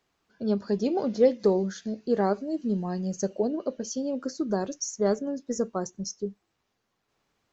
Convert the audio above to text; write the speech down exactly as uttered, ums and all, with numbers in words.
Необходимо уделять должное и равное внимание законным опасениям государств, связанным с безопасностью.